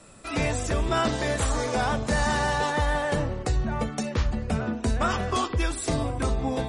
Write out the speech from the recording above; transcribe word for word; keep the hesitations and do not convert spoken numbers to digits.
Esse é uma pescada.